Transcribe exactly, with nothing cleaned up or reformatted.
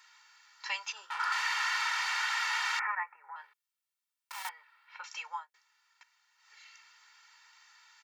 twenty, ninety-one, ten, fifty-one.